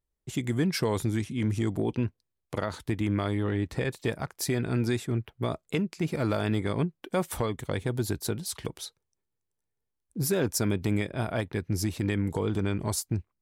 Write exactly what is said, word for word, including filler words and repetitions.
Welche Gewinnchancen sich ihm hier boten, brachte die Majorität der Aktien an sich und war endlich alleiniger und erfolgreicher Besitzer des Clubs. Seltsame Dinge ereigneten sich in dem Goldenen Osten.